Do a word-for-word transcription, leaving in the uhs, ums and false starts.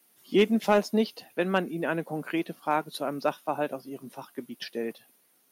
Jedenfalls nicht, wenn man ihnen eine konkrete Frage zu einem Sachverhalt aus ihrem Fachgebiet stellt.